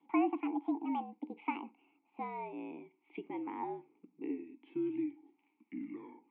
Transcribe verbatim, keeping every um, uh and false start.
prøvede sig frem med ting, når man begik fejl, så øh, fik man meget øh, tydelig eller